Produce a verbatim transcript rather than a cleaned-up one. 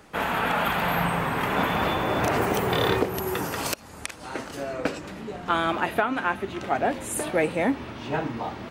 Um, I found the Affinity products right here.